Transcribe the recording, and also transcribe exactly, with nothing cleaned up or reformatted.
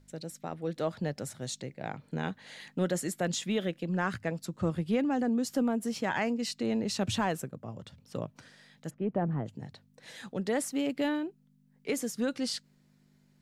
Das war wohl doch nicht das Richtige. Ne? Nur das ist dann schwierig im Nachgang zu korrigieren, weil dann müsste man sich ja eingestehen, ich habe Scheiße gebaut. So, das geht dann halt nicht. Und deswegen ist es wirklich